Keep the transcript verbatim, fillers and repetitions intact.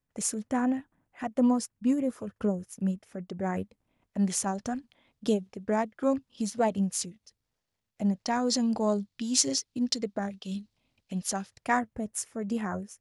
The sultana had the most beautiful clothes made for the bride, and the sultan gave the bridegroom his wedding suit, and a thousand gold pieces into the bargain, and soft carpets for the house,